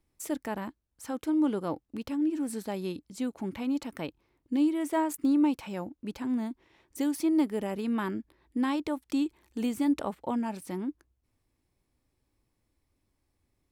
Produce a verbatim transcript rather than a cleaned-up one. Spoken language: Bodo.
सोरखारा सावथुन मुलुगाव बिथांनि रुजुजायै जिउखुंथायनि थाखाय नैरोजा स्नि मायथाइयाव बिथांनो जौसिन नोगोरारि मान night of the legend of honour